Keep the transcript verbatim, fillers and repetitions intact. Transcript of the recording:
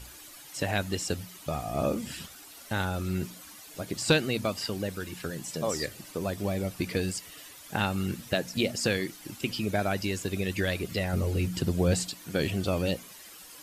to have this above. Um, like it's certainly above celebrity, for instance. Oh yeah, but like way above because um, that's yeah. So thinking about ideas that are going to drag it down or lead to the worst versions of it.